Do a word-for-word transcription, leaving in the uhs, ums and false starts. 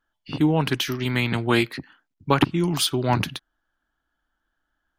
He wanted to remain awake, but he also wanted